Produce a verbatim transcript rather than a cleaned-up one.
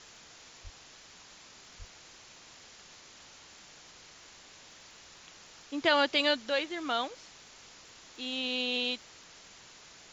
Então, eu tenho dois irmãos e